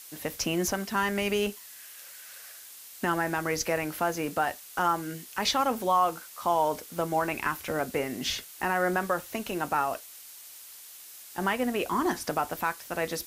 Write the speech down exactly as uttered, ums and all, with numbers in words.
fifteen sometime maybe. Now my memory's getting fuzzy, but um, I shot a vlog called The Morning After a Binge. And I remember thinking about, am I going to be honest about the fact that I just